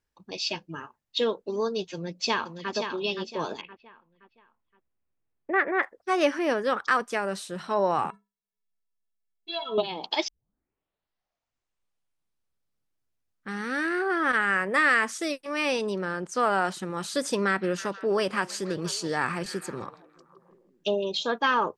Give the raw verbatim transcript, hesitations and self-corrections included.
会像猫，就无论你怎么叫，它都不愿意过来。那那它也会有这种傲娇的时候哦。对，而且啊，那是因为你们做了什么事情吗？比如说不喂它吃零食啊，还是怎么？诶，说到